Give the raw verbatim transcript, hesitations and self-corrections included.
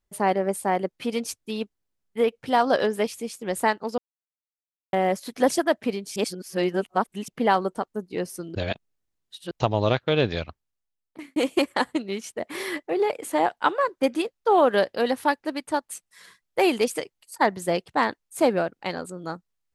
vesaire vesaire pirinç deyip direkt pilavla özdeşleştirme. Sen o zaman e, sütlaça da pirinç yaşını söyledin. Tatlı pilavlı tatlı diyorsun. Evet, tam olarak öyle diyorum. Yani işte öyle say- ama dediğin doğru. Öyle farklı bir tat değil de işte güzel bir zevk. Ben seviyorum en azından.